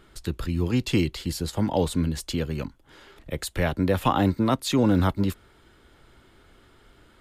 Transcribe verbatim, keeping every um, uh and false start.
Priorität, hieß es vom Außenministerium. Experten der Vereinten Nationen hatten die